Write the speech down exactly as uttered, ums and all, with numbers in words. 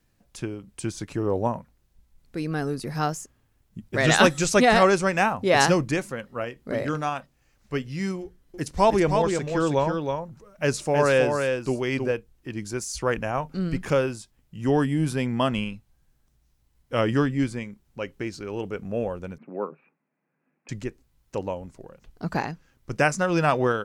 to to secure a loan. But you might lose your house. Right just now. like just like yeah. how it is right now. Yeah. It's no different, right? right? But you're not. But you, it's probably, it's a, probably more a more secure loan, loan as far as, as far as the way the, that it exists right now, mm. because you're using money. Uh, you're using like basically a little bit more than it's worth to get the loan for it. Okay. But that's not really not where